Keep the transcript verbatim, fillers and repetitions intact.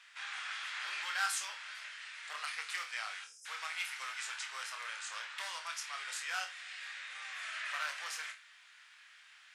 Un golazo por la gestión de Ávila. Fue magnífico lo que hizo el chico de San Lorenzo, ¿eh? Todo a máxima velocidad para después el...